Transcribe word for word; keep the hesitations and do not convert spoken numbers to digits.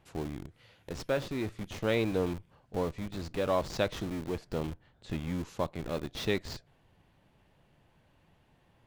for you, especially if you train them or if you just get off sexually with them to you fucking other chicks.